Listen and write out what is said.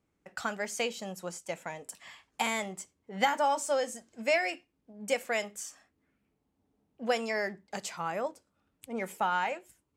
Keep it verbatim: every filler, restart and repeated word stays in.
conversations was different. And that also is very different when you're a child, when you're five.